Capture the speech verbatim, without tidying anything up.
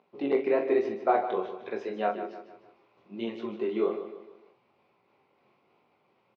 No tiene cráteres impactos reseñables, ni en su interior.